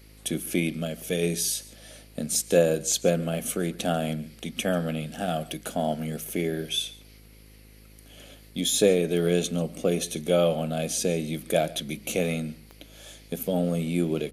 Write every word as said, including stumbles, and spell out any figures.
to feed my face. Instead, spend my free time determining how to calm your fears. You say there is no place to go, and I say you've got to be kidding. If only you would